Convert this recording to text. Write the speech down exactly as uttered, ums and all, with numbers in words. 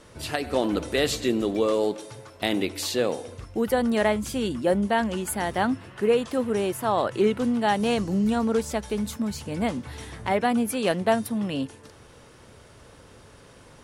Take on the best in the world and excel. 오전 열한 시 연방의사당 그레이트 홀에서 일 분간의 묵념으로 시작된 추모식에는 알바니지 연방 총리